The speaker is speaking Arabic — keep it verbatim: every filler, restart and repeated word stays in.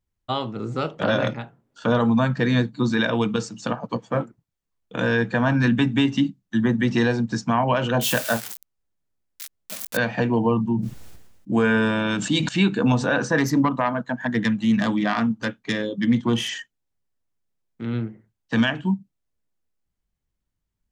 اه بالظبط عندك آه، حق. فرمضان كريم الجزء الأول بس بصراحة تحفة. آه كمان البيت بيتي، البيت بيتي لازم تسمعه، وأشغال شقة آه حلوة برضو. وفي في مس- آسر ياسين برضو عمل كام حاجة جامدين قوي. عندك آه بميت وش، امم. سمعته؟